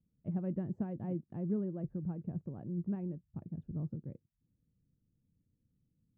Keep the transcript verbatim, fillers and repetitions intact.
have I done, so I, I, I really like her podcast a lot, and Magnet's podcast was also great.